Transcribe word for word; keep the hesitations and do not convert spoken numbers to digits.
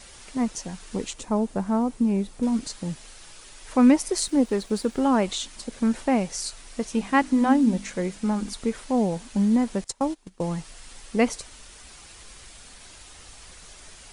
letter which told the hard news bluntly, for Mister Smithers was obliged to confess that he had known the truth months before and never told the boy, lest